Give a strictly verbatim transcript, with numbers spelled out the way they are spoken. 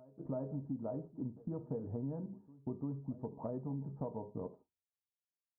Bleiben sie leicht im Tierfell hängen, wodurch die Verbreitung gefördert wird.